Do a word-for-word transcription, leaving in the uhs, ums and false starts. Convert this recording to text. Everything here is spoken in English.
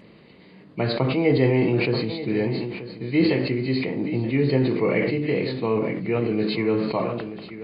By sparking a genuine interest in students, these activities can induce them to proactively explore beyond the material thought.